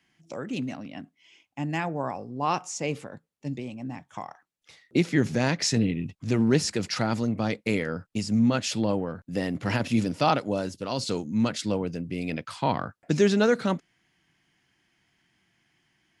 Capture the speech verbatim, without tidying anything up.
thirty million. And now we're a lot safer than being in that car. If you're vaccinated, the risk of traveling by air is much lower than perhaps you even thought it was, but also much lower than being in a car. But there's another comp